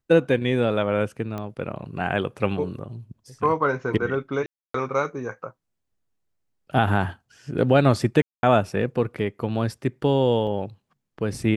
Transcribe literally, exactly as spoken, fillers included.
entretenido, la verdad es que no, pero nada del otro mundo. No Es sé. como para encender el play un rato y ya está. Ajá. Bueno, sí te acabas, ¿eh? Porque como es tipo, pues sí,